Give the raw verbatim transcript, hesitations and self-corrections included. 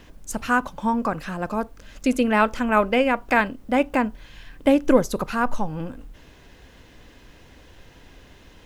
สภาพของห้องก่อนค่ะแล้วก็จริงๆแล้วทางเราได้รับการได้การได้ตรวจสุขภาพของ